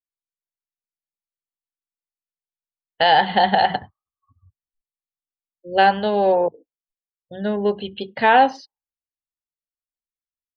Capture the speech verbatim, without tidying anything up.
Lá no, no Loop Picasso,